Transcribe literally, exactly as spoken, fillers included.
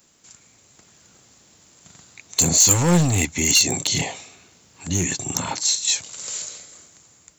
танцевальные песенки девятнадцать